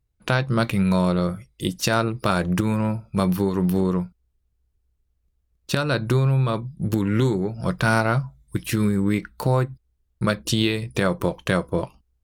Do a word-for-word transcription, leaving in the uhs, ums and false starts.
Otac ma kingolo i cal pa adungu ma buruburu. Cal adungu ma bulu otara ocung i wi koc ma tye te opok te opok.